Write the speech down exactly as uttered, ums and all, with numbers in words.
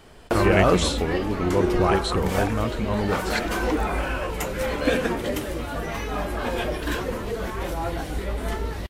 Yes. With a lot of lights on Red Mountain on the west.